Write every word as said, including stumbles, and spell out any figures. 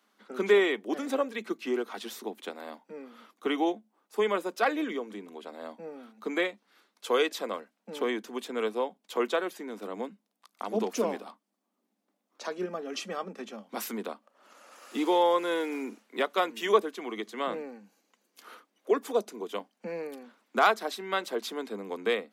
그렇죠. 근데 모든 네. 사람들이 그 기회를 가질 수가 없잖아요. 음. 그리고 소위 말해서 잘릴 위험도 있는 거잖아요. 음. 근데 저의 채널, 음. 저의 유튜브 채널에서 절 자를 수 있는 사람은 아무도 없죠. 없습니다. 자기 일만 열심히 하면 되죠. 맞습니다. 이거는 약간 음. 비유가 될지 모르겠지만 음. 골프 같은 거죠. 음. 나 자신만 잘 치면 되는 건데